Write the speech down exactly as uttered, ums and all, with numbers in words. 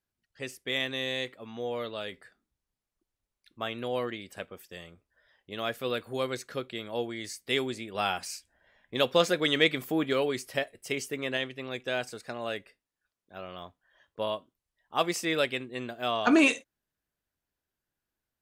Hispanic, a more like minority type of thing. You know, I feel like whoever's cooking always they always eat last. You know, plus like when you're making food, you're always t- tasting it and everything like that. So it's kind of like, I don't know, but obviously like in in. Uh, I mean,